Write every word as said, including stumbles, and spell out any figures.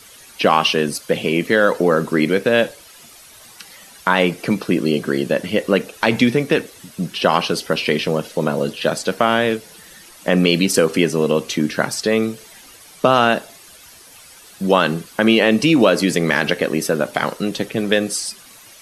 Josh's behavior or agreed with it, I completely agree that, he, like, I do think that Josh's frustration with Flamel is justified, and maybe Sophie is a little too trusting, but one, I mean, and Dee was using magic at least as a fountain to convince